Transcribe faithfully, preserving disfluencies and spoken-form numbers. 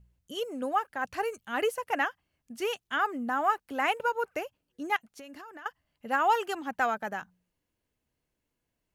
ᱤᱧ ᱱᱚᱶᱟ ᱠᱟᱛᱷᱟ ᱨᱮᱧ ᱟᱹᱲᱤᱥ ᱟᱠᱟᱱᱟ ᱡᱮ ᱟᱢ ᱱᱟᱶᱟ ᱠᱞᱟᱭᱮᱱᱴ ᱵᱟᱵᱚᱫᱛᱮ ᱤᱧᱟᱹᱜ ᱪᱮᱸᱜᱷᱟᱣᱱᱟ ᱨᱟᱣᱟᱞ ᱜᱮᱢ ᱦᱟᱛᱟᱣ ᱟᱠᱟᱫᱟ ᱾